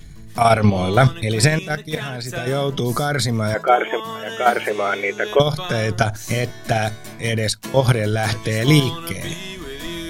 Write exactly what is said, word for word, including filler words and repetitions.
armoilla. Eli sen takia sitä joutuu karsimaan ja karsimaan ja karsimaan niitä kohteita, että edes kohde lähtee liikkeelle.